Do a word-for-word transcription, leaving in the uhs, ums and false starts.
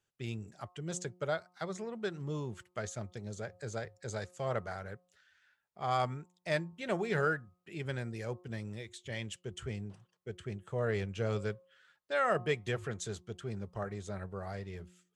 being optimistic, but I, I was a little bit moved by something as I as I as I thought about it. Um, and you know, we heard even in the opening exchange between between Cory and Joe that there are big differences between the parties on a variety of